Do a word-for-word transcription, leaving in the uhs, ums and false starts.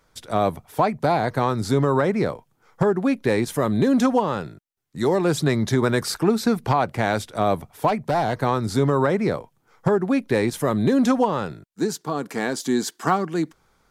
Of Fight Back on Zoomer Radio, heard weekdays from noon to one. You're listening to an exclusive podcast of Fight Back on Zoomer Radio, heard weekdays from noon to one. This podcast is proudly